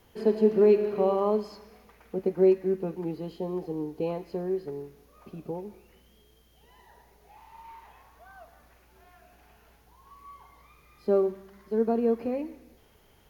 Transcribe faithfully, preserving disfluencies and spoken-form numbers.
Such a great cause with a great group of musicians and dancers and people. So, is everybody okay?